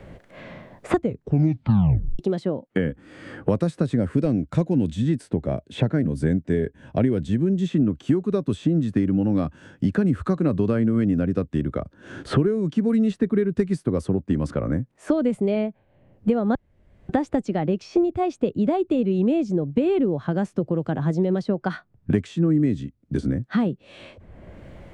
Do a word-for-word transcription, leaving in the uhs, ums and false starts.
さてこのいきましょう。ええ、私たちが普段過去の事実とか社会の前提、あるいは自分自身の記憶だと信じているものがいかに深くな土台の上に成り立っているか、それを浮き彫りにしてくれるテキストが揃っていますからね。そうですね。ではま私たちが歴史に対して抱いているイメージのベールを剥がすところから始めましょうか。歴史のイメージですね。はい。